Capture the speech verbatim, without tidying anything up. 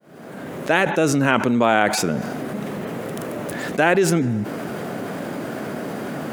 That doesn't happen by accident. That isn't